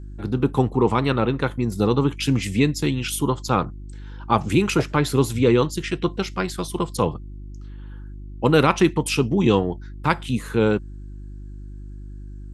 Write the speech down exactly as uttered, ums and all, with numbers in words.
gdyby konkurowania na rynkach międzynarodowych czymś więcej niż surowcami. A większość państw rozwijających się to też państwa surowcowe. One raczej potrzebują takich